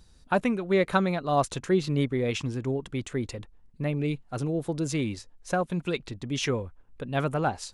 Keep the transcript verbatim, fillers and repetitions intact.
I think that we are coming at last to treat inebriation as it ought to be treated, namely, as an awful disease, self-inflicted to be sure, but nevertheless,